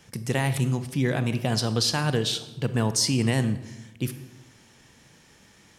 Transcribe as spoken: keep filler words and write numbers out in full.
Dreiging op vier Amerikaanse ambassades, dat meldt C N N. Die